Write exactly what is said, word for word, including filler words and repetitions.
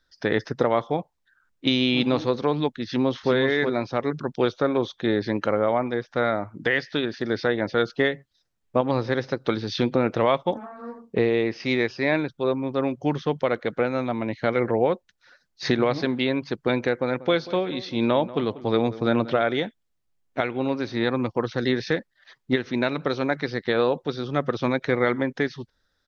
este, este trabajo. Y Ujú. nosotros lo que hicimos Hicimos fue fue, lanzarle propuesta a los que se encargaban de esta, de esto y decirles, oigan, ¿sabes qué? Vamos a hacer esta actualización con el trabajo. Eh, si desean, les podemos dar un curso para que aprendan a manejar el robot. Si lo hacen ujú, bien, se pueden quedar con el con el puesto y puesto y si si no, pues no, los pues los podemos poner podemos en poner. otra área. Algunos decidieron mejor salirse y al final la persona que se quedó, pues es una persona que realmente su